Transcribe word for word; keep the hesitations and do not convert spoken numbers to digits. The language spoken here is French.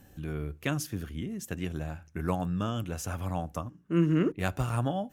le quinze février, c'est-à-dire la, le lendemain de la Saint-Valentin. Mm-hmm. Et apparemment,